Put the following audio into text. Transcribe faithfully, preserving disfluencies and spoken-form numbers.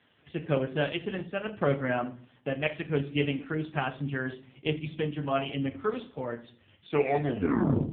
Mexico. It's, a, it's an incentive program that Mexico is giving cruise passengers if you spend your money in the cruise ports. So on the